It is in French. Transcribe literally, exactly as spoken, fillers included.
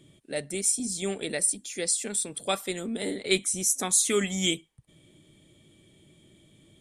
La décision et la situation sont trois phénomènes existentiaux liés.